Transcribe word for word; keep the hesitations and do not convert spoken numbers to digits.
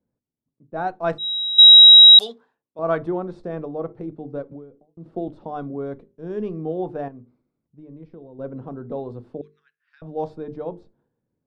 that I but I do understand a lot of people that were on full-time work earning more than the initial eleven hundred dollars a fortnight have lost their jobs.